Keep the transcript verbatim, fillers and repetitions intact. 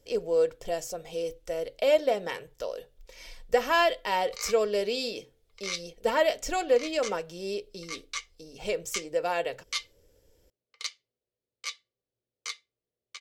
i WordPress som heter Elementor. Det här är trolleri i det här är trolleri och magi i i hemsidevärlden.